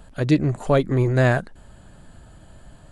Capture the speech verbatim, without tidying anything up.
I didn't quite mean that.